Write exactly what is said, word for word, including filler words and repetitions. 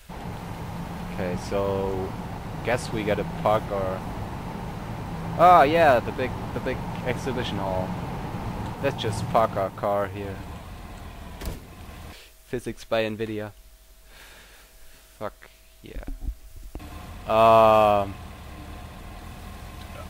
Okay, so guess we gotta park our. Oh yeah, the big the big exhibition hall. Let's just park our car here. Physics by Nvidia. Fuck yeah. Um.